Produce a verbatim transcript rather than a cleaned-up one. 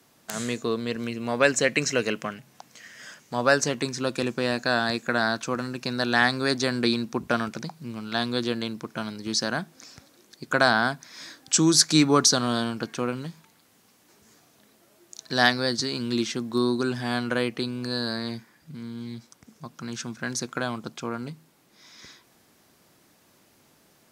మీకు మీరు మీ మొబైల్ సెట్టింగ్స్లోకి వెళ్ళిపోండి. మొబైల్ సెట్టింగ్స్లోకి వెళ్ళిపోయాక ఇక్కడ చూడండి కింద లాంగ్వేజ్ అండ్ ఇన్పుట్ అని ఉంటుంది. లాంగ్వేజ్ అండ్ ఇన్పుట్ అని ఉంది చూసారా. ఇక్కడ చూస్ కీబోర్డ్స్ అని ఉంటుంది చూడండి. Language English, Google hand writing, ఒక్క నిమిషం ఫ్రెండ్స్ ఇక్కడే ఉంటుంది చూడండి.